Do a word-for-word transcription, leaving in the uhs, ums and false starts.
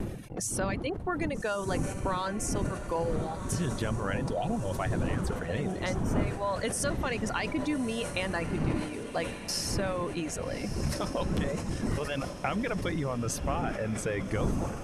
So I think we're going to go like bronze, silver, gold. Just jump right into it. I don't know if I have an answer for any of these. And say, well, it's so funny because I could do me and I could do you, like so easily. Okay. Well, then I'm going to put you on the spot and say go for it.